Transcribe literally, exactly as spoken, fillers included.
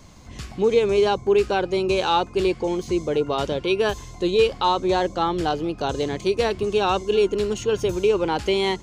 मुझे उम्मीद आप पूरी कर देंगे, आपके लिए कौन सी बड़ी बात है, ठीक है। तो ये आप यार काम लाजमी कर देना, ठीक है, क्योंकि आपके लिए इतनी मुश्किल से वीडियो बनाते हैं।